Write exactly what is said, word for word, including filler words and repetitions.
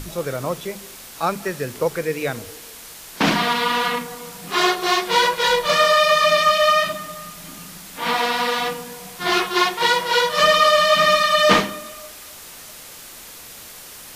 de la noche antes del toque de Diana.